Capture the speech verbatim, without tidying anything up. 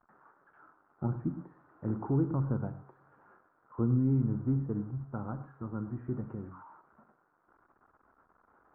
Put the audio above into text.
Ensuite, elle courait en savates, remuait une vaisselle disparate dans un buffet d'acajou.